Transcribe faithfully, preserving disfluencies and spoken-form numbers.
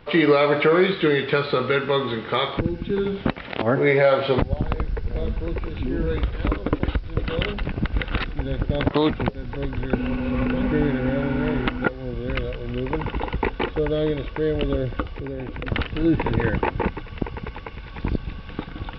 G Laboratories doing a test on bed bugs and cockroaches. Mark? We have some live cockroaches here right now. See that cockroach and bed bugs are screaming around there. That one over there, that one moving. So now I'm going to spray them with our, with our solution here.